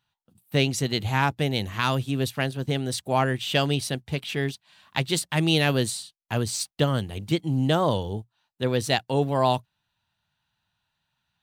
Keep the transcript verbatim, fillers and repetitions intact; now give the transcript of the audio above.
things that had happened and how he was friends with him, the squatter, show me some pictures. I just, I mean, I was, I was stunned. I didn't know there was that overall